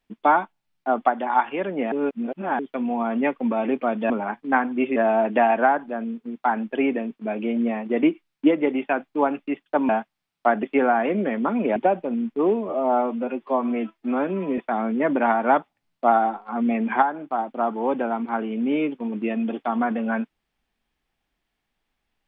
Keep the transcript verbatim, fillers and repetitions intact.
Pak pada akhirnya semuanya kembali pada nanti darat dan infanteri dan sebagainya. Jadi dia jadi satuan sistem. Pada sisi lain memang ya kita tentu uh, berkomitmen misalnya berharap Pak Menhan, Pak Prabowo dalam hal ini kemudian bersama dengan